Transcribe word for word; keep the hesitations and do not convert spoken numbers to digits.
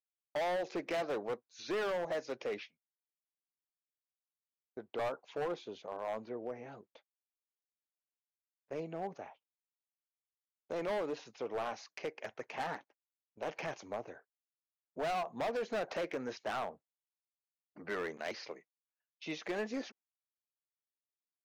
all together with zero hesitation. The dark forces are on their way out. They know that. They know this is their last kick at the cat. That cat's Mother. Well, Mother's not taking this down very nicely. She's going to just